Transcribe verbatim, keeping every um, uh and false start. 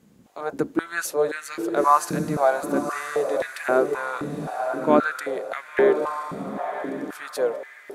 with the previous versions of Avast antivirus that they didn't have the quality update feature.